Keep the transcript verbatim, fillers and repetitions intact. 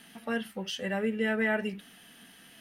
Firefox erabilia behar ditu.